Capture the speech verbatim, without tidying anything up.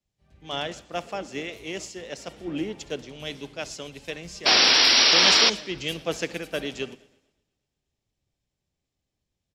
mas para fazer esse, essa política de uma educação diferenciada. Então, nós estamos pedindo para a Secretaria de Educação